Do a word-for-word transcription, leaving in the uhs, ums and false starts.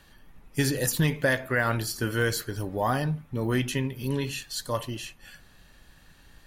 His ethnic background is diverse with Hawaiian, Norwegian, English, Scottish,